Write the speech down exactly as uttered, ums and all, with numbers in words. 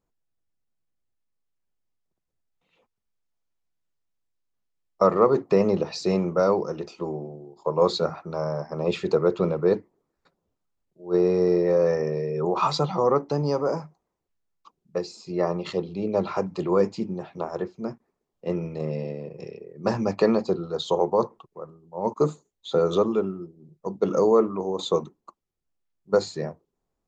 قربت تاني لحسين بقى وقالت له خلاص احنا هنعيش في تبات ونبات و... وحصل حوارات تانية بقى. بس يعني خلينا لحد دلوقتي ان احنا عرفنا ان مهما كانت الصعوبات والمواقف سيظل الحب الاول هو الصادق. بس يعني